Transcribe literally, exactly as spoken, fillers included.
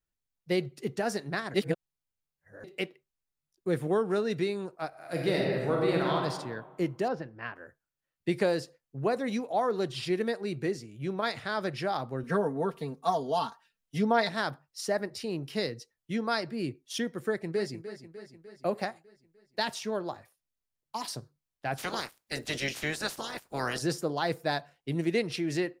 they it doesn't matter. It, it if we're really being uh, again, if we're being honest here, it doesn't matter, because whether you are legitimately busy, you might have a job where you're working a lot. You might have seventeen kids. You might be super freaking busy. busy, busy, busy okay. That's your life. Awesome. That's your life. Did you choose this life, or is this the life that even if you didn't choose it,